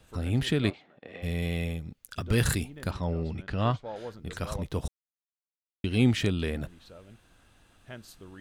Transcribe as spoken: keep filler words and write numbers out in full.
חיים שלי. הבכי, ככה הוא נקרא, נלקח מתוך שירים של